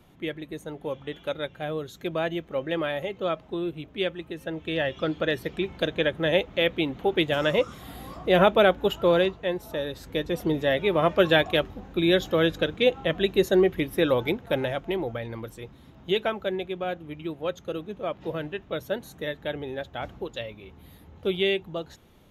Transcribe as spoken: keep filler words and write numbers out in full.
Hippie application को update कर रखा है और उसके बाद ये प्रॉब्लम आया है, तो आपको हिप्पी एप्लीकेशन के आइकॉन पर ऐसे क्लिक करके रखना है, ऐप इन्फो पे जाना है। यहाँ पर आपको स्टोरेज एंड स्केचेस मिल जाएंगे, वहाँ पर जाके आपको क्लियर स्टोरेज करके एप्लीकेशन में फिर से लॉगिन करना है अपने मोबाइल नंबर से। ये काम करने के बाद वीडियो वॉच करोगे तो आपको हंड्रेड परसेंट स्क्रैच कार्ड मिलना स्टार्ट हो जाएगी। तो ये एक बग